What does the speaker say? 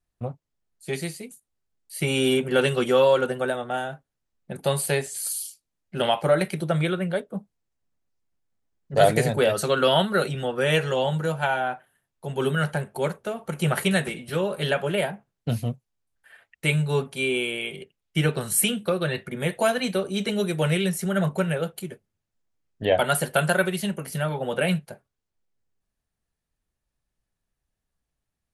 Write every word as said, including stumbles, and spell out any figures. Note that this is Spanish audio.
¿no? Sí, sí, sí. Si lo tengo yo, lo tengo la mamá. Entonces, lo más probable es que tú también lo tengáis, pues. Entonces hay que ser Probablemente. cuidadoso con los hombros y mover los hombros a, con volúmenes tan cortos. Porque imagínate, yo en la polea Ujú. tengo que tiro con cinco con el primer cuadrito y tengo que ponerle encima una mancuerna de dos kilos. Ya. Para no hacer tantas repeticiones porque si no hago como treinta.